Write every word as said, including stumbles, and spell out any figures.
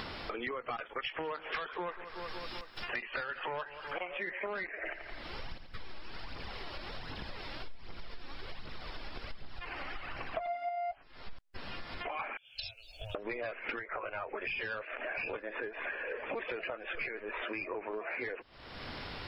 And you advise which floor? First floor? The third floor? One, two, three. We have three coming out with a sheriff. Witnesses. We're still trying to secure this suite over here.